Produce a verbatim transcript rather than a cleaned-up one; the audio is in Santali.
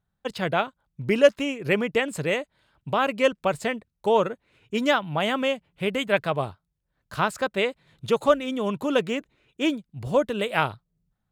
ᱪᱷᱟᱰᱟ ᱵᱤᱞᱟᱹᱛᱤ ᱨᱮᱢᱤᱴᱮᱱᱥ ᱨᱮ ᱵᱟᱨᱜᱮᱞ ᱯᱟᱨᱥᱮᱱᱴ ᱠᱚᱨ ᱤᱧᱟᱹᱜ ᱢᱟᱭᱟᱢᱮ ᱦᱮᱰᱮᱡ ᱨᱟᱠᱟᱵᱟ, ᱠᱷᱟᱥ ᱠᱟᱛᱮ ᱡᱚᱠᱷᱚᱱ ᱤᱧ ᱩᱱᱠᱩ ᱞᱟᱹᱜᱤᱫ ᱤᱧ ᱵᱷᱳᱴ ᱞᱮᱜᱼᱟ ᱾